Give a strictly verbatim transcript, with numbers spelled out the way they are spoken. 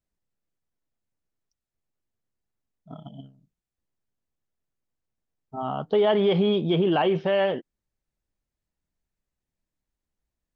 अ, हाँ तो यार यही यही लाइफ है।